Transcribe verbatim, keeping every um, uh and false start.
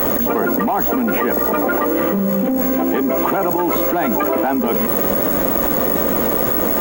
expert marksmanship, incredible strength, and the